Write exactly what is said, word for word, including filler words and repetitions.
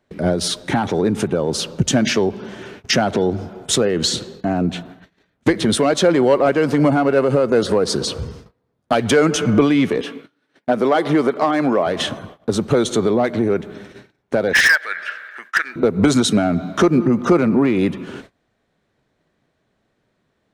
as cattle, infidels, potential chattel slaves and victims. Well, I tell you what, I don't think Muhammad ever heard those voices. I don't believe it. And the likelihood that I'm right, as opposed to the likelihood that a shepherd, who couldn't, a businessman, couldn't, who couldn't read,